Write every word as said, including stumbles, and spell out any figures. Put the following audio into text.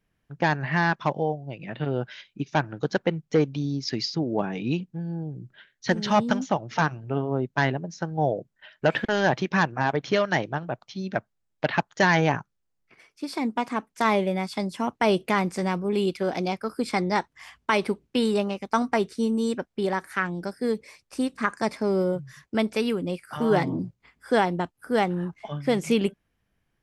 การห้าพระองค์อย่างเงี้ยเธออีกฝั่งหนึ่งก็จะเป็นเจดีย์สวยๆอืมฉันชอบอุ้ยทั้งสองฝั่งเลยไปแล้วมันสงบแล้วเธออ่ะที่ผ่านมาไปเที่ยวไหนบ้างแบบที่แบบประทับใจอ่ะที่ฉันประทับใจเลยนะฉันชอบไปกาญจนบุรีเธออันเนี้ยก็คือฉันแบบไปทุกปียังไงก็ต้องไปที่นี่แบบปีละครั้งก็คือที่พักกับเธอมันจะอยู่ในอ๋อเขื่อนเขื่อนแบบเขื่อนอ๋อเขื่อนสิริ